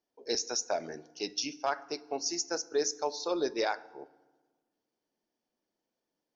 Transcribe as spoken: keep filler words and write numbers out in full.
estas tamen, ke ĝi fakte konsistas preskaŭ sole de akvo.